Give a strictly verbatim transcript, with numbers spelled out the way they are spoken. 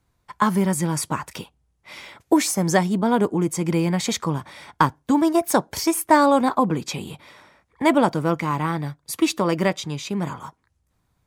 A vyrazila zpátky. Už jsem zahýbala do ulice, kde je naše škola, a tu mi něco přistálo na obličeji. Nebyla to velká rána, spíš to legračně šimralo.